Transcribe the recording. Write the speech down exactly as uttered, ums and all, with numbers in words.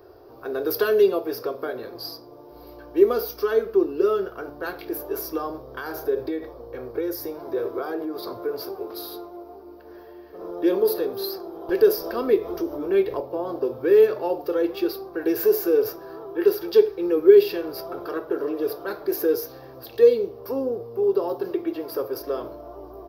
and understanding of his companions. We must strive to learn and practice Islam as they did, embracing their values and principles. Dear Muslims, let us commit to unite upon the way of the righteous predecessors. Let us reject innovations and corrupted religious practices, staying true to the authentic teachings of Islam.